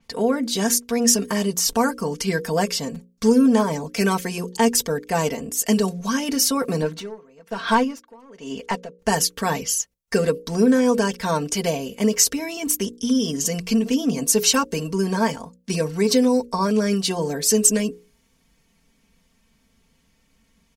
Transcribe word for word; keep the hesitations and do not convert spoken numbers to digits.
or just bring some added sparkle to your collection, Blue Nile can offer you expert guidance and a wide assortment of jewelry of the highest quality at the best price. Go to Blue Nile dot com today and experience the ease and convenience of shopping Blue Nile, the original online jeweler since nineteen...